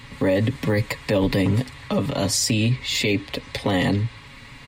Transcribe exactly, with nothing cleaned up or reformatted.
red brick building of a C-shaped plan.